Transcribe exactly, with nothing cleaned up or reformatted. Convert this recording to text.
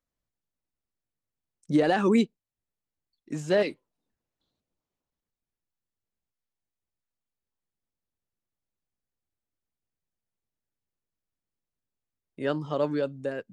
يا لهوي. ازاي؟ يا نهار ابيض ده.